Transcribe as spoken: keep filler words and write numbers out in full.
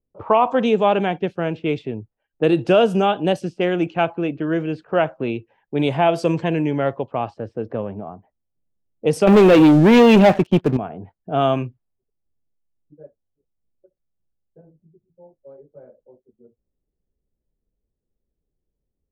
property of automatic differentiation that it does not necessarily calculate derivatives correctly when you have some kind of numerical process that's going on. It's something that you really have to keep in mind. Um,